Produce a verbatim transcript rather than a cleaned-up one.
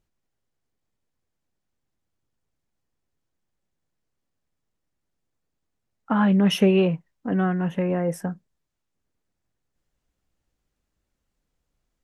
Ay, no llegué. No, no llegué a esa.